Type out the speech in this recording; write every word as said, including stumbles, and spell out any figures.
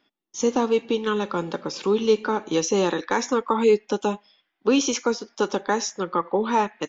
Seda võib pinnale kanda kas rulliga ja seejärel käsnaga hajutada või siis kasutada käsna ka kohe,